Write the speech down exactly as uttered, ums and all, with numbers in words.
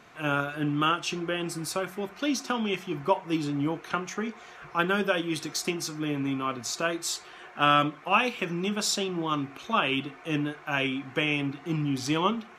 uh, in marching bands and so forth. Please tell me if you've got these in your country. I know they're used extensively in the United States. Um, I have never seen one played in a band in New Zealand.